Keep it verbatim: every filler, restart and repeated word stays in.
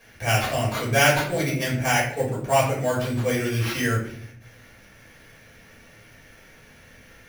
passed on. So that's going to impact corporate profit margins later this year.